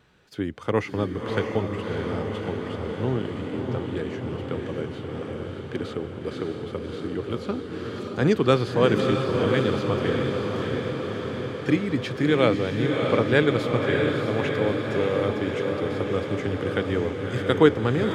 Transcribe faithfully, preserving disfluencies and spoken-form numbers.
И по-хорошему надо бы писать конкурсные на Росконкурсной. Ну, и там я еще не успел подать э, пересылку, досылку с адреса юрлица. Они туда засылали все эти уведомления рассмотрения. Три или четыре раза они продляли рассмотрение, потому что вот э, ответчик, то есть от нас ничего не приходило. И в какой-то момент